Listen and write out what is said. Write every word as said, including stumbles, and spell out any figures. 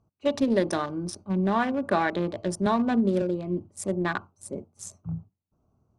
Tritylodons are now regarded as non-mammalian synapsids.